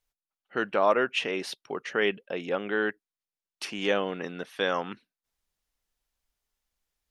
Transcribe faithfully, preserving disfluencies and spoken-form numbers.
Her daughter Chase portrayed a younger Tyone in the film.